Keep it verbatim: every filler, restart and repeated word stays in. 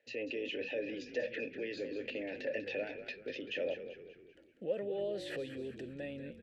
to engage with how these different ways of looking at it interact with each other. What was for you the main